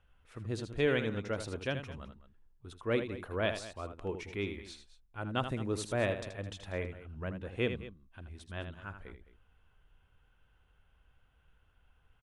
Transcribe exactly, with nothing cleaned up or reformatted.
from his appearing in the dress of a gentleman, was greatly caressed by the Portuguese, and nothing was spared to entertain and render him and his men happy.